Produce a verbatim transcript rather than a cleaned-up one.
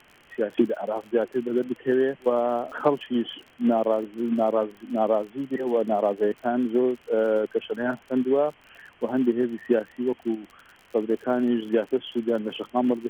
سیاسی لە عێراق زیاتر بەدەست بکەوێت و خەڵکیش ناڕازی بێ و ناڕازیەکان زۆر کەشەنەیان سندووە و هەندێک هێزی سیاسی وەکو سەبرەکانیش زیاتر سوودیان لە شەقام وەرگرت